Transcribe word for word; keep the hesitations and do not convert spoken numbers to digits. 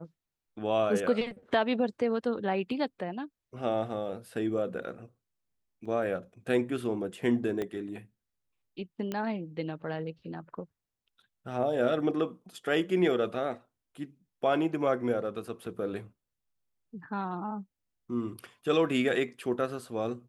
वाह उसको यार। जितना भी भरते वो तो लाइट ही लगता है ना। हाँ हाँ, सही बात है यार। वाह यार, thank you so much hint देने के लिए। इतना हिंट देना पड़ा लेकिन आपको। हाँ यार, मतलब स्ट्राइक ही नहीं हो रहा था कि पानी दिमाग में आ रहा था सबसे पहले। हाँ। हम्म। चलो ठीक है, एक छोटा सा सवाल।